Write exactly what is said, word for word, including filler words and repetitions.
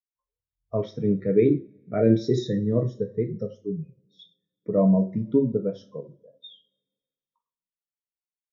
Els Trencavell varen ser senyors de fet dels dominis, però amb el títol de vescomtes.